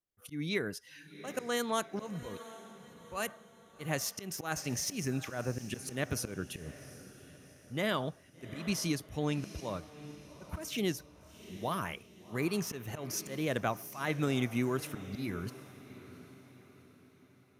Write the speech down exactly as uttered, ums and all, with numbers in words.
a few years, like a landlocked love boat. But it has stints lasting seasons rather than just an episode or two. Now, the B B C is pulling the plug. The question is, why? Ratings have held steady at about five million viewers for years.